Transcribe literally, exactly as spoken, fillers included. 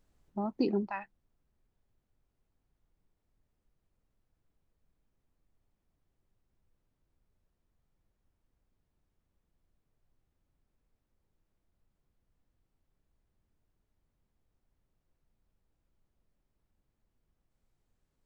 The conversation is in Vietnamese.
Có tiện không ta?